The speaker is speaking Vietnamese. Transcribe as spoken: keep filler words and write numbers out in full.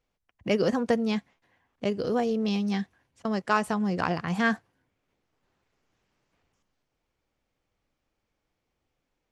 Để gửi thông tin nha, để gửi qua email nha, xong rồi coi xong rồi gọi lại ha.